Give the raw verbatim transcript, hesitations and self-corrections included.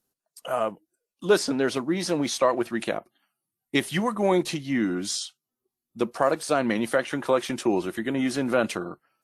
uh, listen, there's a reason we start with recap. If you are going to use the product design manufacturing collection tools, if you're going to use Inventor,